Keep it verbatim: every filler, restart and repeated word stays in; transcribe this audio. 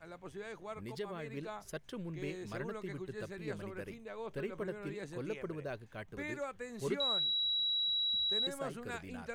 நிஜ வாழ்வில் சற்று முன்பே மரணத்தை விட்டு தப்பிய மனிதரை திரைப்படத்தில் கொல்லப்படுவதாக காட்டுவது பொருட்சாய் கருதினார்.